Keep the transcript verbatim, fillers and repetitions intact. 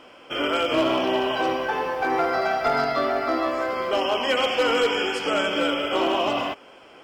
La mia fede